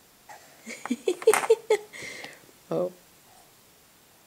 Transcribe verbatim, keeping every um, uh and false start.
Oh.